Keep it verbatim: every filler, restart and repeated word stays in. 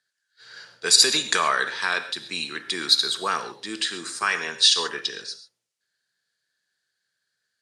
The city guard had to be reduced as well due to finance shortages.